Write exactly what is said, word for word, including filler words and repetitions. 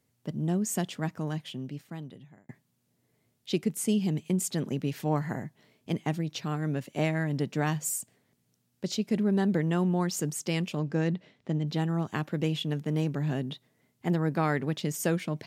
but no such recollection befriended her. She could see him instantly before her, in every charm of air and address, but she could remember no more substantial good than the general approbation of the neighborhood, and the regard which his social